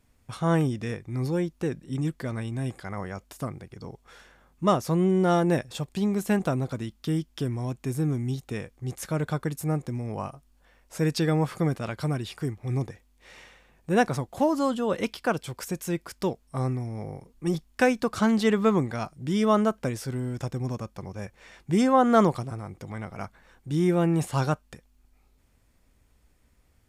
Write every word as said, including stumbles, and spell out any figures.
範囲で覗いているかないないかなをやってたんだけど、まあそんなねショッピングセンターの中で一軒一軒回って全部見て見つかる確率なんてもんはすれ違いも含めたらかなり低いもので、でなんかそう構造上駅から直接行くとあのー、いっかいと感じる部分が ビーワン だったりする建物だったので ビーワン なのかななんて思いながら ビーワン に下がって